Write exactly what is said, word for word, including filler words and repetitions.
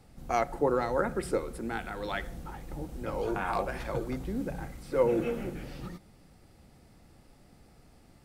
uh, quarter hour episodes. And Matt and I were like, I don't know how the hell we do that. So